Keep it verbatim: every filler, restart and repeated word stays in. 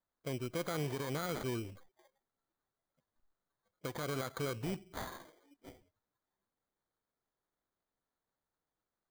pentru tot angrenajul pe care l-a clădit